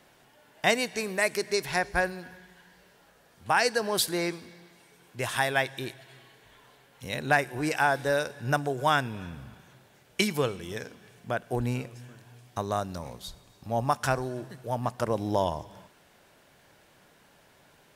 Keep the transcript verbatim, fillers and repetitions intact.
Anything negative happen by the Muslim, they highlight it. Yeah, like we are the number one evil, yeah? But only Allah knows. Wa makaru wa makarallah.